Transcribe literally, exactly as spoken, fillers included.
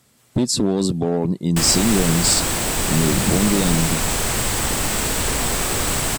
Pitts was born in Saint John's, Newfoundland.